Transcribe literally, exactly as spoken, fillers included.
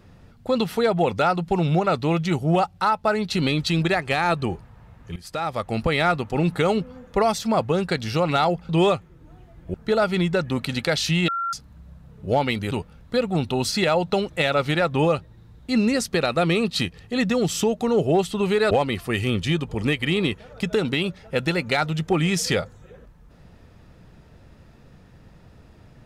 quando foi abordado por um morador de rua aparentemente embriagado. Ele estava acompanhado por um cão próximo à banca de jornal pela Avenida Duque de Caxias. O homem dele perguntou se Elton era vereador. Inesperadamente, ele deu um soco no rosto do vereador. O homem foi rendido por Negrini, que também é delegado de polícia.